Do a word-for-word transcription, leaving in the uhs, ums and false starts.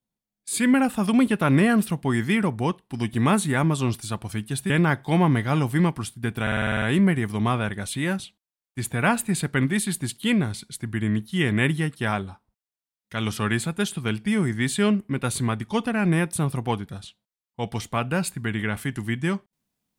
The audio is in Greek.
Σήμερα θα δούμε για τα νέα ανθρωποειδή ρομπότ που δοκιμάζει η Amazon στις αποθήκες της, ένα ακόμα μεγάλο βήμα προς την τετραήμερη εβδομάδα εργασίας, τις τεράστιες επενδύσεις της Κίνας στην πυρηνική ενέργεια και άλλα. Καλώς ορίσατε στο δελτίο ειδήσεων με τα σημαντικότερα νέα της ανθρωπότητας. Όπως πάντα, στην περιγραφή του βίντεο